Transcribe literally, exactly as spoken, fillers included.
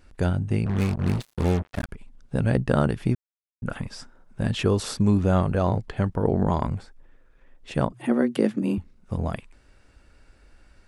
God, they made me so happy that I doubt if you nice that shall smooth out all temporal wrongs shall ever give me the light.